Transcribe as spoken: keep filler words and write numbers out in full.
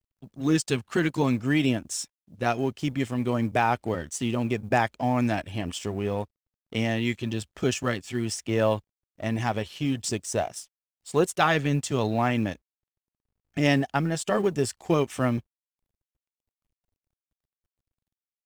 list of critical ingredients that will keep you from going backwards, so you don't get back on that hamster wheel, and you can just push right through scale and have a huge success. So let's dive into alignment. And I'm going to start with this quote from